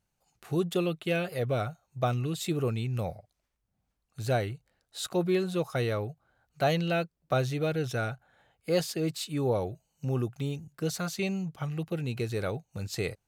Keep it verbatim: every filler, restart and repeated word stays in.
भुत ज'ल'किया एबा बानलु सिब्र'नि न', जाय स्क'विल जखायाव दाइन लाख बाजिबा रोजा एच एइच इउआव मुलुगनि गोसासिन फानलुफोरनि गेजेराव मोनसे।